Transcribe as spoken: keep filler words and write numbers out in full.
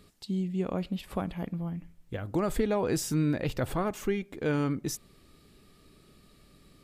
die wir euch nicht vorenthalten wollen. Ja, Gunnar Fehlau ist ein echter Fahrradfreak, ähm, ist